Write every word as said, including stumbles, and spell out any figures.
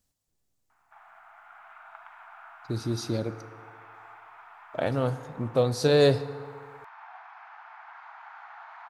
Sí, sí, es cierto. Bueno, entonces,